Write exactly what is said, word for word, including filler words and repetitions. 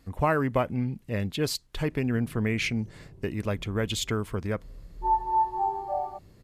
inquiry button and just type in your information that you'd like to register for the up.